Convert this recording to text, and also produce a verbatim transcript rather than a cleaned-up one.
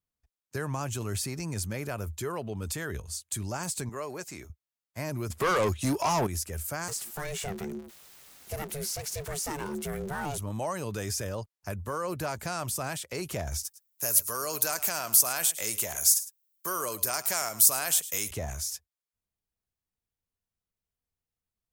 Their modular seating is made out of durable materials to last and grow with you. And with Burrow, you always get fast, free shipping. Get up to sixty percent off during Burrow's Memorial Day sale at burrow.com slash ACAST. That's burrow.com slash ACAST. burrow.com slash ACAST.